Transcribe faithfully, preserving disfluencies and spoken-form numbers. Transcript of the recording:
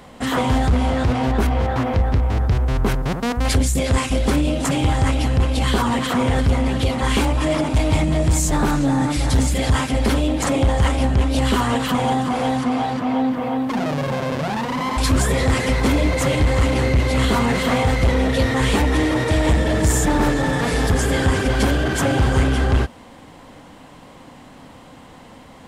Twisted like a pigtail, I can make your heart feel. Gonna get my hair good at the end of the summer. Twisted like a pigtail, I can make your heart feel. Twisted like a pigtail, I can make your heart feel. Gonna get my hair good at the end of the summer. Twisted like a pigtail, I can